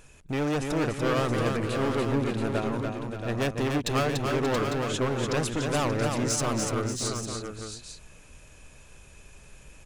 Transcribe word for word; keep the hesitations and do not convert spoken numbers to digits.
Nearly a third of their army had been killed or wounded in the battle, and yet they retired in good order, showing the desperate valor of these songbirds.